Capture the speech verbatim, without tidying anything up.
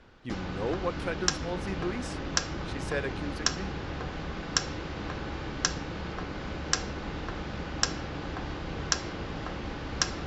You know what threatens Halsey, Louise? She said accusingly.